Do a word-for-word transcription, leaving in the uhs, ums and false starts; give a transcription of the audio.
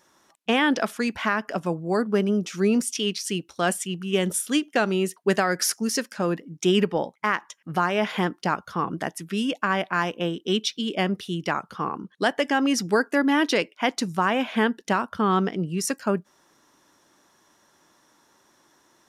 and a free pack of award-winning Dreams T H C Plus C B N sleep gummies with our exclusive code DATEABLE at via hemp dot com. That's V I I A H E M P dot com. Let the gummies work their magic. Head to via hemp dot com and use the code